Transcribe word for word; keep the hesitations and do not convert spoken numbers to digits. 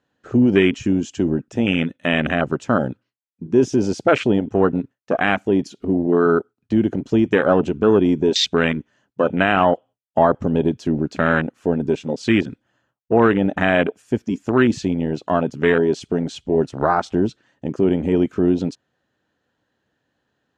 who they choose to retain and have return. This is especially important to athletes who were due to complete their eligibility this spring, but now are permitted to return for an additional season. Oregon had fifty-three seniors on its various spring sports rosters, including Haley Cruz and